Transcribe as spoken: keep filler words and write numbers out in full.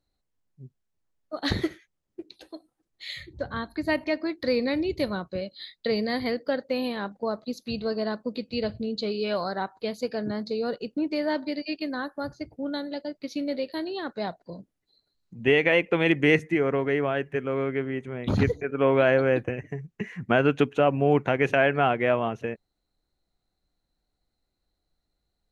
तो, तो, तो आपके साथ क्या कोई ट्रेनर नहीं थे वहां पे? ट्रेनर हेल्प करते हैं आपको, आपकी स्पीड वगैरह आपको कितनी रखनी चाहिए और आप कैसे करना चाहिए, और इतनी तेज आप गिर गए कि नाक वाक से खून आने लगा, किसी ने देखा नहीं यहाँ पे आपको? देखा, एक तो मेरी बेइज्जती और हो गई वहां इतने लोगों के बीच में, कितने तो लोग आए हुए थे। मैं तो चुपचाप मुंह उठा के साइड में आ गया वहां से।